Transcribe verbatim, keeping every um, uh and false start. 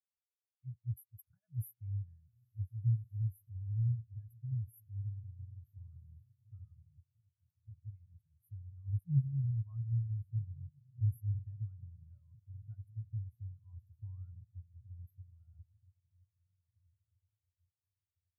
it, it's, it's kind of a standard. If you go to any studio, that's kind of standard uniform um, management. So, you know, it's usually when you log into your machine, you see a deadline window, and you've got to take the machine off the farm, or you're going to uh,